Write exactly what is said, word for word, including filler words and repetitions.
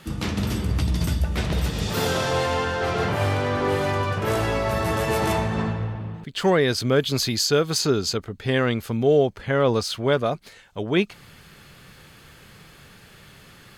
Victoria's emergency services are preparing for more perilous weather. A week